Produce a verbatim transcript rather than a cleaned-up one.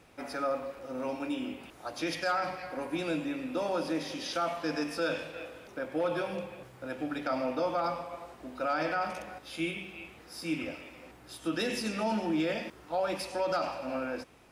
României. Aceștia provin din douăzeci și șapte de țări. Pe podium, Republica Moldova, Ucraina și Siria. Studenții non-U E au explodat în unele